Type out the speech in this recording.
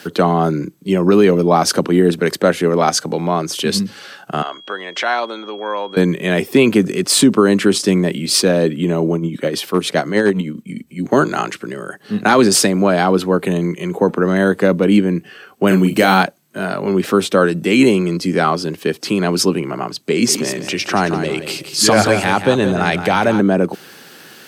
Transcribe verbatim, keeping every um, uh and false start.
worked on, you know, really over the last couple of years, but especially over the last couple of months, just mm-hmm. um, bringing a child into the world. And and I think it, it's super interesting that you said, you know, when you guys first got married, you you, you weren't an entrepreneur. Mm-hmm. And I was the same way. I was working in, in corporate America, but even when we got, uh, when we first started dating in two thousand fifteen, I was living in my mom's basement, basement just, just trying, trying to make, make something yeah. happen. happen. And then I got, got into medical